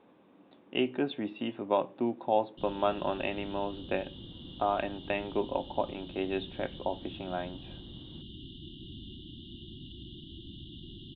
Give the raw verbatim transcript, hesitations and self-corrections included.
Acres receives about two calls per month on animals that are entangled or caught in cages traps or fishing lines.